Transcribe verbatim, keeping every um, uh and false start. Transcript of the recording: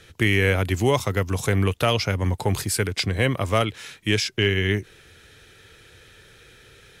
פי הדיווח, אגב, לוחם לוטר שהיה במקום חיסל את שניהם, אבל יש...